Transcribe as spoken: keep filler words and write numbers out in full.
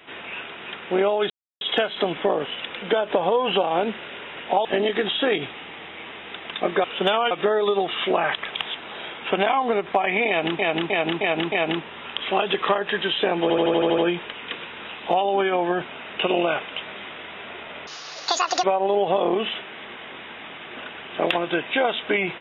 We always test them first. I've got the hose on, all, and you can see, I've got, so now I have very little slack. So now I'm going to, by hand, and, and, and, and slide the cartridge assembly all the way over to the left. About a little hose. I want it to just be